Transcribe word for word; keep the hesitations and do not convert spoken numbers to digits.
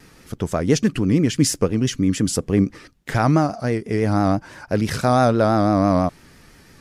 התופעה. יש נתונים, יש מספרים רשמיים שמספרים כמה ההליכה ל...